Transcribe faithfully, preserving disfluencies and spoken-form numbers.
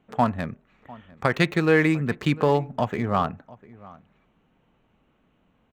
upon him, particularly the people of Iran.